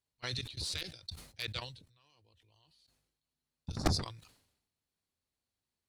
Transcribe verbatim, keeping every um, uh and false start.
Why did you say that? I don't know about love. This is on